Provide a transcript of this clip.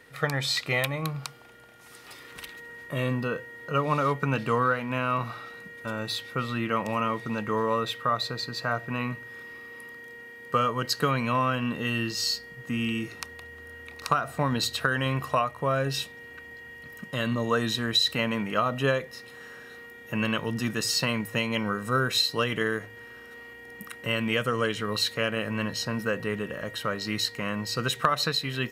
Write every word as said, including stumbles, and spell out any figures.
Printer scanning, and uh, I don't want to open the door right now. Uh, supposedly you don't want to open the door while this process is happening, but what's going on is the platform is turning clockwise and the laser is scanning the object, and then it will do the same thing in reverse later, and the other laser will scan it, and then it sends that data to X Y Z scan. So this process usually